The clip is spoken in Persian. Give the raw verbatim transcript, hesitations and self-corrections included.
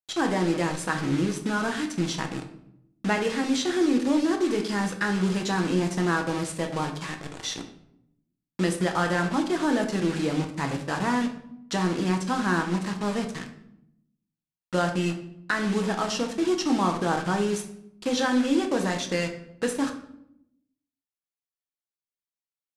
آدمی در صحنه نیز ناراحت می‌شویم. ولی همیشه همینطور نبوده که از انبوه جمعیت مردم استقبال کرده باشیم. مثل آدم‌ها که حالات روحی مختلف دارند، جمعیت‌ها هم متفاوتند. گاهی انبوه آشفته چماقدارهایی است که ژانویه گذشته به ساخت